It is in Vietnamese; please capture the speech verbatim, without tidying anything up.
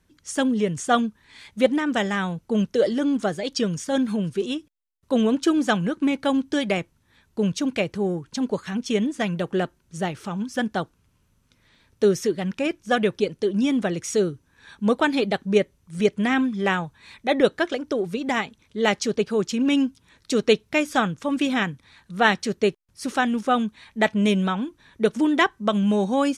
Sông liền sông, Việt Nam và Lào cùng tựa lưng vào dãy Trường Sơn hùng vĩ, cùng uống chung dòng nước Mekong tươi đẹp, cùng chung kẻ thù trong cuộc kháng chiến giành độc lập, giải phóng dân tộc. Từ sự gắn kết do điều kiện tự nhiên và lịch sử, mối quan hệ đặc biệt Việt Nam-Lào đã được các lãnh tụ vĩ đại là Chủ tịch Hồ Chí Minh, Chủ tịch Cây Sòn Phong Vi Hàn và Chủ tịch Suphanuvong đặt nền móng, được vun đắp bằng mồ hôi,